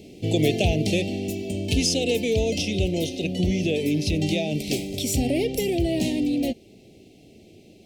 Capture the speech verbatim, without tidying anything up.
Come tante, chi sarebbe oggi la nostra guida e insegnante? Chi sarebbero le anime